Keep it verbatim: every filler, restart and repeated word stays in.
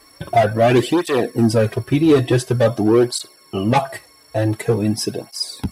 I brought a huge encyclopedia just about the words luck and coincidence.